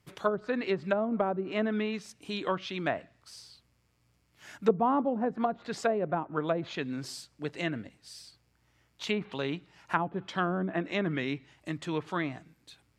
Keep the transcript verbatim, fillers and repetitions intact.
A person is known by the enemies he or she makes. The Bible has much to say about relations with enemies, chiefly how to turn an enemy into a friend.